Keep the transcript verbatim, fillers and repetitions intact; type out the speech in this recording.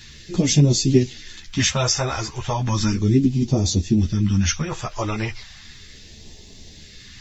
کارشناسی کشور سر از اتاق بازرگانی بگیرید تا اساتید محترم دانشگاه یا فعالان